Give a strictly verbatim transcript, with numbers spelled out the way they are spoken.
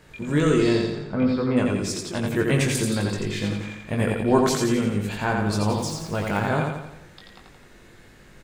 really in. I mean, for me at least. And if you're interested in meditation and it works for you and you've had results like I have,